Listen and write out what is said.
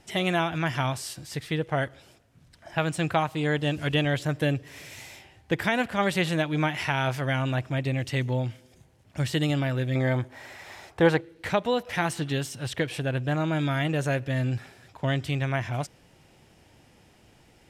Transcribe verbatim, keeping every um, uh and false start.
hanging out in my house, six feet apart, having some coffee or, din- or dinner or something, the kind of conversation that we might have around like my dinner table or sitting in my living room, there's a couple of passages of Scripture that have been on my mind as I've been quarantined in my house.